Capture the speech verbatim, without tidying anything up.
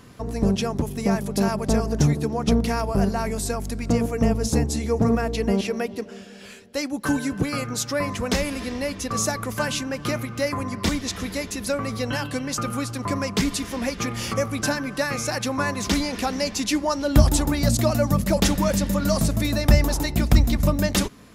Something or jump off the Eiffel Tower, tell the truth and watch them cower. Allow yourself to be different, ever censor your imagination, make them. They will call you weird and strange when alienated. A sacrifice you make every day when you breathe as creatives. Only an alchemist of wisdom can make beauty from hatred. Every time you die inside, your mind is reincarnated. You won the lottery, a scholar of culture, words and philosophy. They may mistake your thinking for mental